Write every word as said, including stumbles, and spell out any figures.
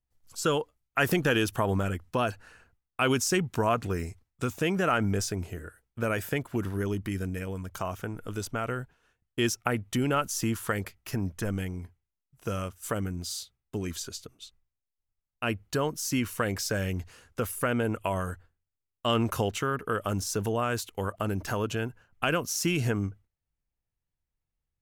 So I think that is problematic, but I would say broadly, the thing that I'm missing here that I think would really be the nail in the coffin of this matter is I do not see Frank condemning the Fremen's belief systems. I don't see Frank saying the Fremen are uncultured or uncivilized or unintelligent. I don't see him